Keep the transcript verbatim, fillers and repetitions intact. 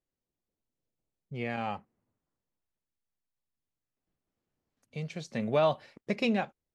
Yeah. Interesting. Well, picking up